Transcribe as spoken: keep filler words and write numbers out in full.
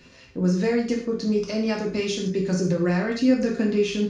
It was very difficult to meet any other patients because of the rarity of the condition,